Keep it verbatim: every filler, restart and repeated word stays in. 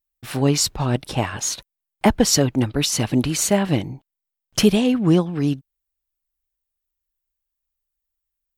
Voice Podcast, episode number seventy-seven. Today we'll read